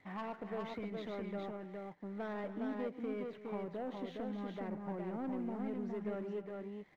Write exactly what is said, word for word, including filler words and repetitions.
حق باشه انشالله و عیدت پاداش شما در پایان ماه روزه‌داری